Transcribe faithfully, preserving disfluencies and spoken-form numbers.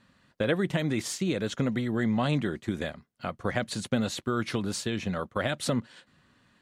that every time they see it, it's going to be a reminder to them. Uh, perhaps it's been a spiritual decision, or perhaps some